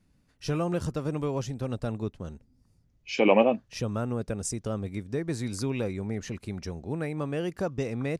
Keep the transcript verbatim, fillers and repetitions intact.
שלום לכתבנו בוושינגטון, נתן גוטמן. שלום ערן. שמענו את הנשיא טראמפ מגיב די בזלזול לאיומים של קים ג'ונג און. האם אמריקה באמת